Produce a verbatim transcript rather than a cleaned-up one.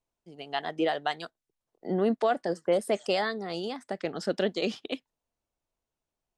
si tienen ganas de ir al baño, no importa, ustedes se quedan ahí hasta que nosotros lleguemos.